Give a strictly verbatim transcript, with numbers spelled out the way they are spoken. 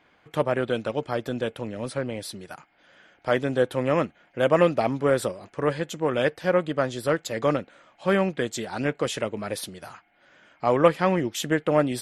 부터 발효된다고 바이든 대통령은 설명했습니다. 바이든 대통령은 레바논 남부에서 앞으로 헤즈볼라의 테러 기반 시설 재건은 허용되지 않을 것이라고 말했습니다. 아울러 향후 육십 일 동안